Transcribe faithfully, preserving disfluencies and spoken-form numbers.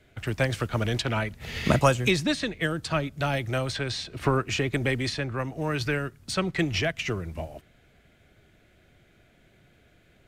Doctor, thanks for coming in tonight. My pleasure. Is this an airtight diagnosis for shaken baby syndrome, or is there some conjecture involved?